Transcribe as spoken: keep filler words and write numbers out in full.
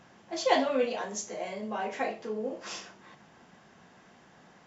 actually I don't really understand but I tried to